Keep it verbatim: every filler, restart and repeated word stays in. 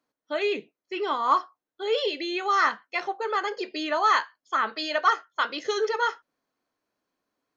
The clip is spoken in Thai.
เฮ้ย จริงเหรอ? เฮ้ย ดีว่ะ แกคบกันมาตั้งกี่ปีแล้วอะ? สาม ปีแล้วเปล่า? สาม ปีครึ่งใช่เปล่า?